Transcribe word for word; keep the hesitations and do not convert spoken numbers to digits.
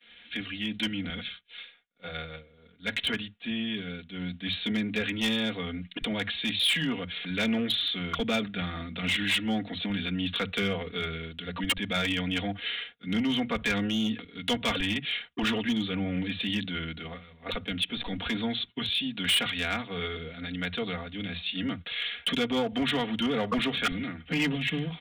février deux mille neuf. Euh, L'actualité de, des semaines dernières étant axée sur l'annonce probable d'un, d'un jugement concernant les administrateurs euh, de la communauté Baha'i en Iran, ne nous ont pas permis d'en parler. Aujourd'hui, nous allons essayer de, de rattraper un petit peu ce qu'en présence aussi de Shahriar, euh, un animateur de la radio Nassim. Tout d'abord, bonjour à vous deux. Alors bonjour Fernoun. Oui, bonjour.